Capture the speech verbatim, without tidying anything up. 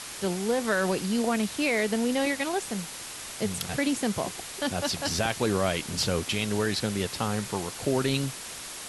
deliver what you want to hear, then we know you're going to listen. It's pretty simple. That's exactly right. And so January is going to be a time for recording